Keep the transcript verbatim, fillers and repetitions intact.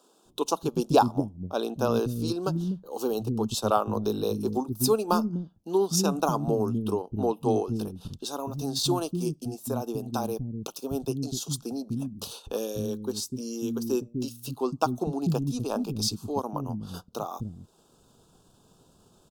tutto ciò che vediamo all'interno del film. Ovviamente poi ci saranno delle evoluzioni, ma non si andrà molto, molto oltre. Ci sarà una tensione che inizierà a diventare praticamente insostenibile. Eh, questi, queste difficoltà comunicative anche che si formano tra